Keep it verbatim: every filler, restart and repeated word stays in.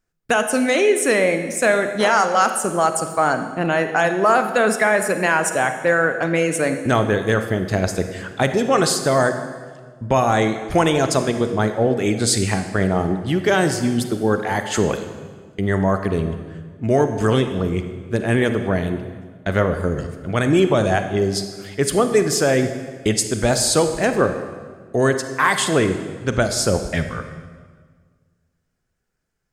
That's amazing. So yeah, lots and lots of fun. And I, I love those guys at NASDAQ. They're amazing. No, they're, they're fantastic. I did want to start by pointing out something with my old agency hat brain on. You guys use the word actually in your marketing more brilliantly than any other brand I've ever heard of. And what I mean by that is, it's one thing to say it's the best soap ever, or it's actually the best soap ever.